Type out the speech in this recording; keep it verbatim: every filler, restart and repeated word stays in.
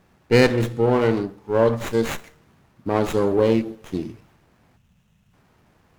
Baird was born in Grodzinsk, Mazowiecki.